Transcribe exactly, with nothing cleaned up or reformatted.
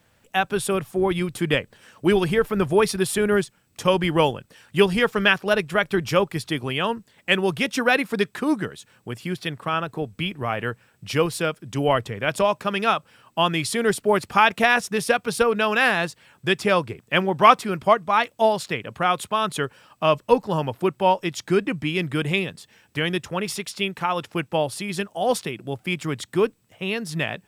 episode for you today. We will hear from the voice of the Sooners, Toby Rowland. You'll hear from Athletic Director Joe Castiglione, and we'll get you ready for the Cougars with Houston Chronicle beat writer Joseph Duarte. That's all coming up on the Sooner Sports Podcast, this episode known as The Tailgate. And we're brought to you in part by Allstate, a proud sponsor of Oklahoma football. It's good to be in good hands. During the twenty sixteen college football season, Allstate will feature its Good Hands Net